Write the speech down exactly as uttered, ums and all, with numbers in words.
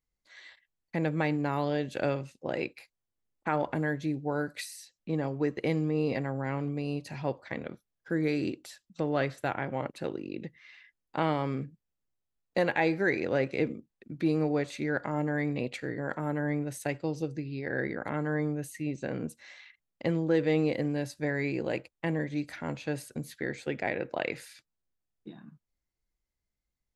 kind of my knowledge of like how energy works, you know, within me and around me to help kind of create the life that I want to lead. Um, and I agree, like it being a witch, you're honoring nature, you're honoring the cycles of the year, you're honoring the seasons, and living in this very like energy conscious and spiritually guided life. Yeah.